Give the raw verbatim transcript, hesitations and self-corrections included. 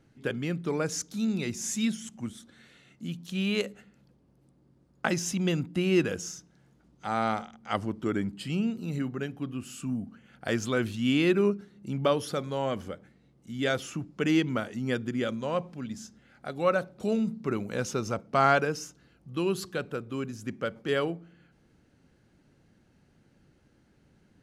lasquinhas, ciscos, e que as cimenteiras, a, a Votorantim, em Rio Branco do Sul, a Slaviero, em Balsa Nova, e a Suprema, em Adrianópolis, agora compram essas aparas dos catadores de papel